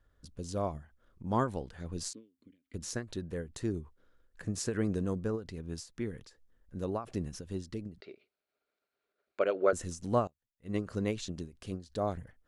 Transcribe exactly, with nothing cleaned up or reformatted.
was bizarre, marveled how his soul could have consented thereto, considering the nobility of his spirit and the loftiness of his dignity. But it was his love and inclination to the king's daughter